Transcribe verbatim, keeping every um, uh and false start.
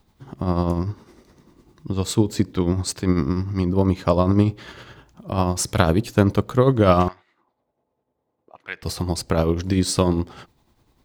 uh, zo súcitu s tými dvomi chalanmi uh, spraviť tento krok a, a preto som ho spravil. Vždy som